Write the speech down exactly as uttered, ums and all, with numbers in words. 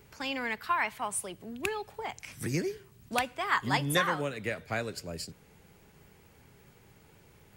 plane or in a car, I fall asleep real quick. Really? Like that. You Lights never out. want to get a pilot's license.